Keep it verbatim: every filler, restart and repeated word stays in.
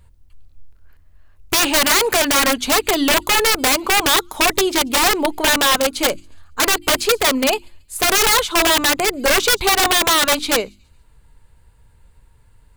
તે હેરાન કરનારું છે કે લોકોને બેંકોમાં ખોટી જગ્યાએ મૂકવામાં આવે છે અને પછી તેમને સરેરાશ હોવા માટે દોષી ઠેરવવામાં આવે છે.